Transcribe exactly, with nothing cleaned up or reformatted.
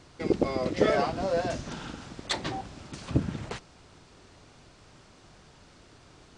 Uh, yeah, I know that.